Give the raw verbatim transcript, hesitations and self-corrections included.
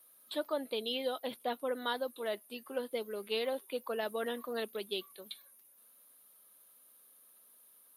Dicho contenido está formado por artículos de blogueros que colaboran con el proyecto.